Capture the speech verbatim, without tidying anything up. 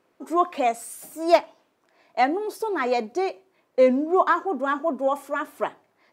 dro kese enu so na ye de enuro ahodo ahodo frafra